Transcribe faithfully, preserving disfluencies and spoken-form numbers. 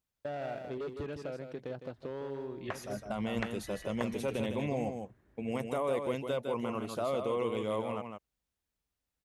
Ella, ella quiere saber en qué te gastas todo y así. Exactamente, exactamente. O sea, tener como, como un estado de cuenta pormenorizado de todo lo que yo hago con la